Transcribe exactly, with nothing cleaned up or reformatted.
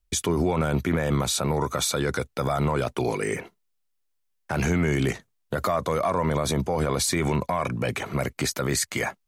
istui huoneen pimeimmässä nurkassa jököttävään nojatuoliin. Hän hymyili ja kaatoi aromilasin pohjalle siivun Ardbeg-merkkistä viskiä.